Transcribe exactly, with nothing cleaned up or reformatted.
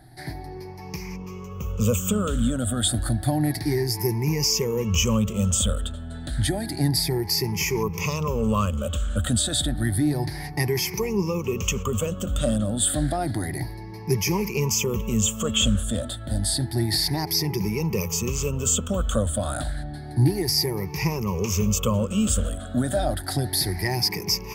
The third universal component is the Niacera joint insert. Joint inserts ensure panel alignment, a consistent reveal, and are spring-loaded to prevent the panels from vibrating. The joint insert is friction fit and simply snaps into the indexes and the support profile. Niacera panels install easily without clips or gaskets,